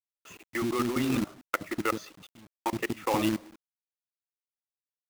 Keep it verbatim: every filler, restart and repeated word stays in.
Hugh Goodwin à Culver City, en Californie.